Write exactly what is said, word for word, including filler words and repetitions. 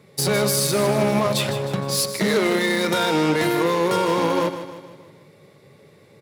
It's so much scarier than before.